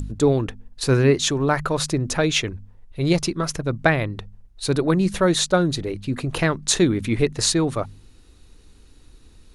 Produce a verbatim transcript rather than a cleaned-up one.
adorned so that it shall lack ostentation, and yet it must have a band, so that when you throw stones at it you can count two if you hit the silver.